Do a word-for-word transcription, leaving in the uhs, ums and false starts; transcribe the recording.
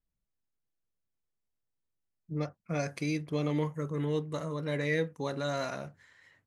لا اكيد، ولا مهرجانات بقى ولا راب ولا